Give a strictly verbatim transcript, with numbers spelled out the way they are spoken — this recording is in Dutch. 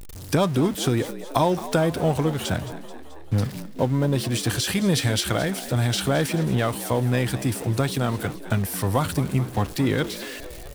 dat doet, zul je altijd ongelukkig zijn. Ja. Op het moment dat je dus de geschiedenis herschrijft, dan herschrijf je hem in jouw geval negatief. Omdat je namelijk een, een verwachting importeert